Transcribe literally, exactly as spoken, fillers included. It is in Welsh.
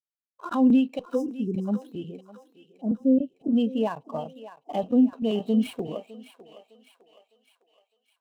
Awn ni gydwyn mewn pryd, yn hoff i ni ddiagor, er mwyn gwneud yn siŵr.